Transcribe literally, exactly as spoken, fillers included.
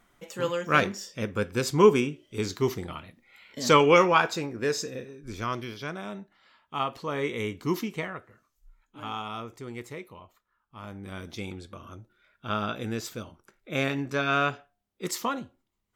thriller right. things. Right, but this movie is goofing on it. Yeah. So we're watching this uh, Jean Dujardin uh, play a goofy character, uh, doing a takeoff on uh, James Bond uh, in this film. And uh, it's funny.